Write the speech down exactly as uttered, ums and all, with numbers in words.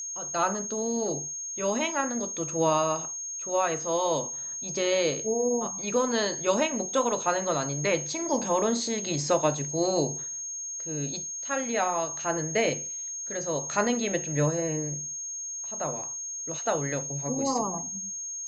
아, 나는 또 여행하는 것도 좋아, 좋아해서 이제 아, 오, 이거는 여행 목적으로 가는 건 아닌데 친구 결혼식이 있어가지고 그 이탈리아 가는데 그래서 가는 김에 좀 여행 하다 와, 하다 오려고 하고 있어. 우와.